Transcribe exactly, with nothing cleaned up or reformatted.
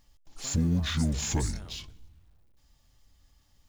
Forge your fate.